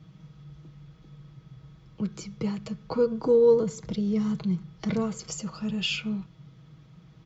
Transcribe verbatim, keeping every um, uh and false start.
у тебя такой голос приятный раз все хорошо